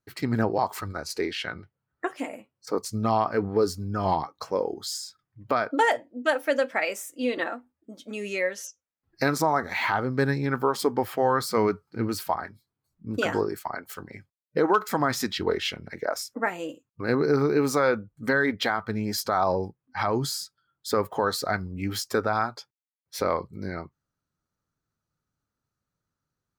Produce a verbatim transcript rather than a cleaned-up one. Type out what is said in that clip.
fifteen minute walk from that station. Okay. So it's not, it was not close. But But but for the price, you know, New Year's. And it's not like I haven't been at Universal before, so it, it was fine. Yeah. Completely fine for me. It worked for my situation, I guess. Right. It, it, it was a very Japanese style house. So, of course, I'm used to that. So, you know.